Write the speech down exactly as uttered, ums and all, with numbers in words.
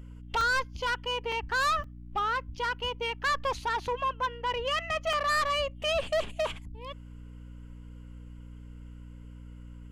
पास जाके देखा पास जाके देखा तो सासू माँ बंदरिया नजर आ रही थी।